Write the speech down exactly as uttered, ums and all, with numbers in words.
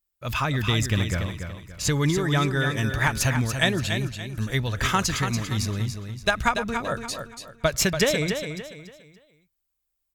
of how your day's going to go. So when you so were younger, younger and perhaps and had more energy, energy and were able to concentrate more easily, that probably, that probably worked. worked. But today, but today